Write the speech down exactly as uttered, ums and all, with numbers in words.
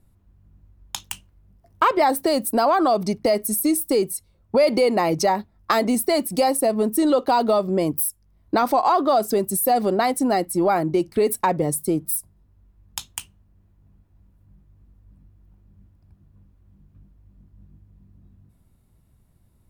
Abia State na one of di thirty-six states wey dey Naija, and di state get seventeen local governments. Na for August twenty-seventh nineteen ninety-one dey create Abia State.